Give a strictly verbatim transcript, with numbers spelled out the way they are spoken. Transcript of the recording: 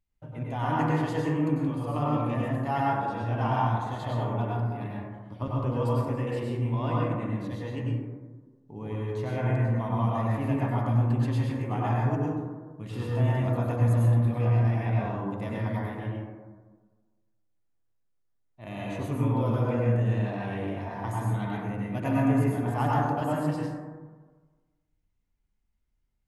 انت عندك الشاشات دي ممكن توصلها بالجهاز بتاعك يبقى شغال على الشاشه ولا لا يعني، تحط وصل كده اتش دي ام اي من الشاشه دي وتشغل الاثنين مع بعض، هيفيدك عامه. ممكن شاشه تكتب عليها كود والشاشه الثانيه تبقى فاتحه مثلا تتفرج على حاجه او بتعمل حاجه تانيه. آه، شوف الموضوع ده بجد هي- هيحسن معاك جدا بدل ما تمسك. انا ساعات بتبقى مثلا